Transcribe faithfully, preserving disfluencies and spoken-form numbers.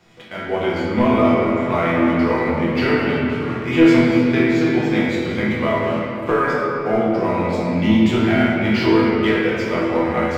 And what is the mother applying to drone in Germany? Here are some simple things to think about. First, all drones need to have, make sure to get that stuff organized